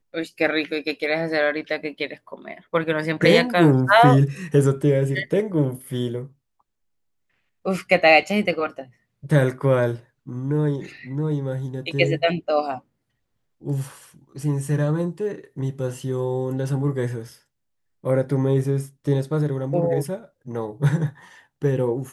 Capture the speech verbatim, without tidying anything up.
Uy, qué rico. ¿Y qué quieres hacer ahorita? ¿Qué quieres comer? Porque uno siempre ya Tengo un cansado. filo, eso te iba a decir, tengo un filo, Uf, que te agachas y te cortas. tal cual. No, i- no, ¿Y qué se imagínate. te antoja? Uf, sinceramente, mi pasión, las hamburguesas. Ahora tú me dices, ¿tienes para hacer una Uf, hamburguesa? No, pero uf,